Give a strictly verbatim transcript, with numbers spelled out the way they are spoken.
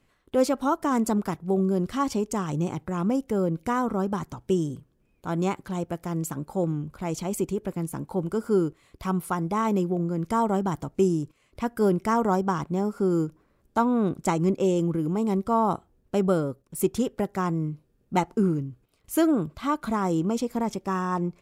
โดยเฉพาะการจำกัดวงเงินค่าใช้จ่ายในอัตราไม่เกินเก้าร้อยบาทต่อปีตอนนี้ใครประกันสังคมใครใช้สิทธิประกันสังคมก็คือทำฟันได้ในวงเงินเก้าร้อยบาทต่อปีถ้าเกินเก้าร้อยบาทเนี่ยก็คือต้องจ่ายเงินเองหรือไม่งั้นก็ไปเบิกสิทธิประกันแบบอื่นซึ่งถ้าใครไม่ใช่ข้าราชการ